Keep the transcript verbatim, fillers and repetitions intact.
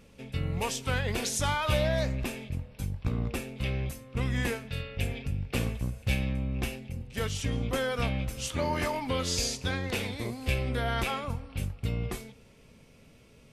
Mustang Sally, look here. Guess you better slow your Mustang down.